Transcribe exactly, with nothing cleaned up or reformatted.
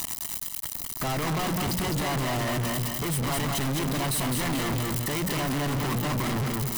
ਕਾਰੋਬਾਰ ਕਿੱਥੇ ਜਾ ਰਿਹਾ ਹੈ ਇਸ ਬਾਰੇ ਚੰਗੀ ਤਰ੍ਹਾਂ ਸਮਝਣ ਲਈ ਕਈ ਤਰ੍ਹਾਂ ਦੀਆਂ ਰਿਪੋਰਟਾਂ ਪੜ੍ਹੋ।